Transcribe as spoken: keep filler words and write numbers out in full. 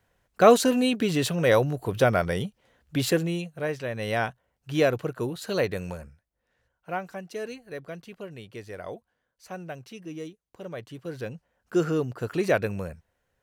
गावसोरनि बिजिरसंनायाव मुखुब जानानै, बिसोरनि रायज्लायनाया गियारफोरखौ सोलायदोंमोन, रांखान्थियारि रेबगान्थिफोरनि गेजेराव सानदांथि गैयै फोरमायथिफोरजों गोहोम खोख्लैजादोंमोन।